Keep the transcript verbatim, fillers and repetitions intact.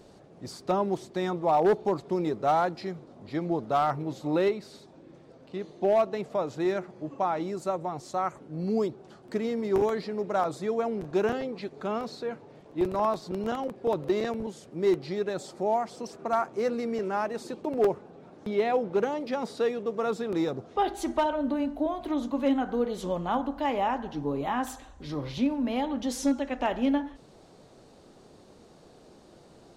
estamos tendo a oportunidade de mudarmos leis que podem fazer o país avançar muito. O crime hoje no Brasil é um grande câncer e nós não podemos medir esforços para eliminar esse tumor. E é o grande anseio do brasileiro. Participaram do encontro os governadores Ronaldo Caiado, de Goiás, Jorginho Melo, de Santa Catarina,